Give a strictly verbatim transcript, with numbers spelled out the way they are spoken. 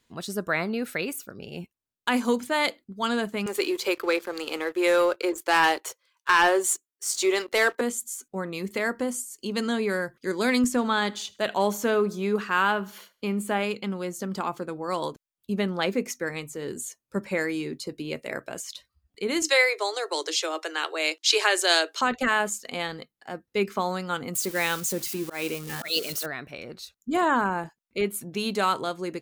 which is a brand new phrase for me. I hope that one of the things that you take away from the interview is that as student therapists or new therapists, even though you're you're learning so much, that also you have insight and wisdom to offer the world. Even life experiences prepare you to be a therapist. It is very vulnerable to show up in that way. She has a podcast and a big following on Instagram. So to be writing that great Instagram page. Yeah. It's the dot lovely